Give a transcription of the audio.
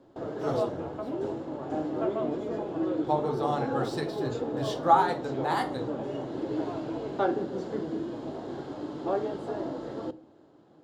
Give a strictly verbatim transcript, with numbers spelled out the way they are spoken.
Paul goes on in verse six to describe the magnitude.